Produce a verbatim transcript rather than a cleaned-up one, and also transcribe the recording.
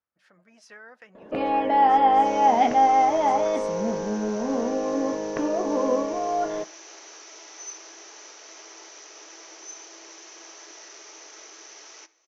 from reserve and